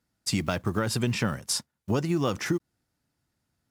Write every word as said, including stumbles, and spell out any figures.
To you by Progressive Insurance. Whether you love true